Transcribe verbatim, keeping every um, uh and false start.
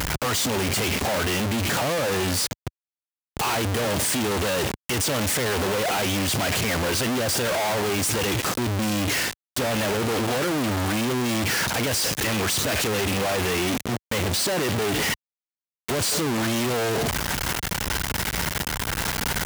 personally take part in because I don't feel that it's unfair the way I use my cameras. And yes, there are ways that it could be done that way, but what are we really, I guess, and we're speculating why they may have said it, but what's the real